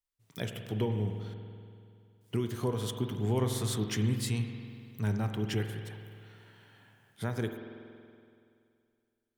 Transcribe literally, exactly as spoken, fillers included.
Нещо подобно. Другите хора, с които говоря, са съученици на едната от жертвите. Знаете ли,